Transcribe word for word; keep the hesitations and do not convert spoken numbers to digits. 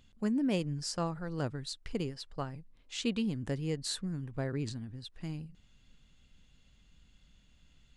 When the maiden saw her lover's piteous plight, she deemed that he had swooned by reason of his pain.